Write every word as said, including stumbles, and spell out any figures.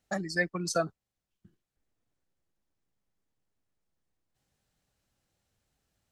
اهلي زي كل سنه.